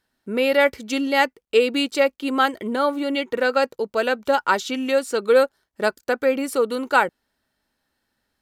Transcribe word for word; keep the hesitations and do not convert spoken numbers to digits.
मेरठ जिल्ल्यांत एबी चे किमान णव युनिट रगत उपलब्ध आशिल्ल्यो सगळ्यो रक्तपेढी सोदून काड.